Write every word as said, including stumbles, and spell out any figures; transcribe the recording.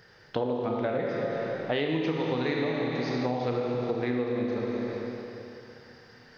todos los manglares. Ahí hay mucho cocodrilo, entonces vamos a ver cocodrilos mientras